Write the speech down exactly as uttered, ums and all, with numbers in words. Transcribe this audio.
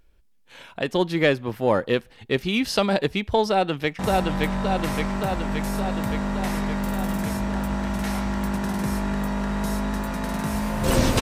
I told you guys before, if if he somehow if he pulls out a victory, out a victory, out a victory, out a victory, out a victory.